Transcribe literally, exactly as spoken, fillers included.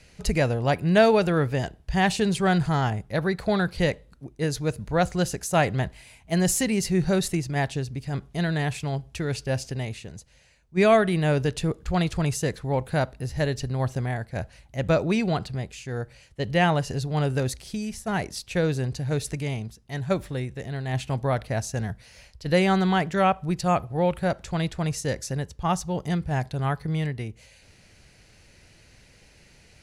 Together like no other event. Passions run high. Every corner kick is with breathless excitement, and the cities who host these matches become international tourist destinations. We already know the twenty twenty-six World Cup is headed to North America, but we want to make sure that Dallas is one of those key sites chosen to host the games, and hopefully the International Broadcast Center. Today on the Mic Drop, we talk World Cup twenty twenty-six and its possible impact on our community.